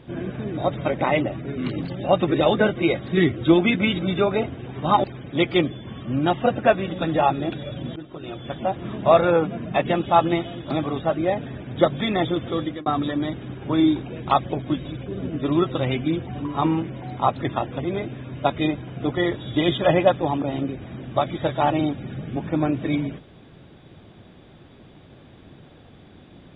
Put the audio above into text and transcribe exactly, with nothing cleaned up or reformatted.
बहुत फर्टाइल है, बहुत उपजाऊ धरती है। जो भी बीज बीजोगे वहाँ, लेकिन नफरत का बीज पंजाब में बिल्कुल नहीं हो सकता। और एचएम साहब ने हमें भरोसा दिया है, जब भी नेशनल सिक्योरिटी के मामले में कोई आपको कुछ जरूरत रहेगी हम आपके साथ खड़ेंगे, ताकि क्योंकि देश रहेगा तो हम रहेंगे। बाकी सरकारें, मुख्यमंत्री